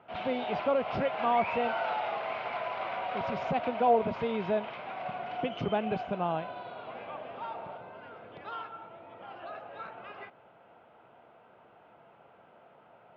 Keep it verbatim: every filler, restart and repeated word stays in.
He's got to trick Martin. It's his second goal of the season. Been tremendous tonight.